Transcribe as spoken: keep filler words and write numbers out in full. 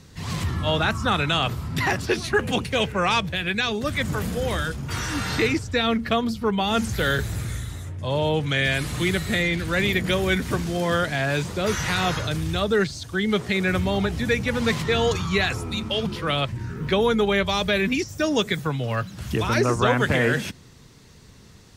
Oh, that's not enough. That's a triple kill for Abed, and now looking for more. Chase down comes for Monster. Oh man, Queen of Pain ready to go in for more, as does have another Scream of Pain in a moment. Do they give him the kill? Yes, the Ultra going the way of Abed, and he's still looking for more. Give Lies him the is rampage. Over here.